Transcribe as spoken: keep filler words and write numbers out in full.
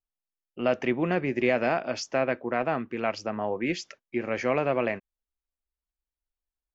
La tribuna vidriada està decorada amb pilars de maó vist i rajola de València.